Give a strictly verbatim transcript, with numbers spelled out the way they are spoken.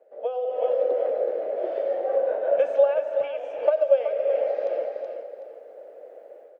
Well, this last piece, by the way,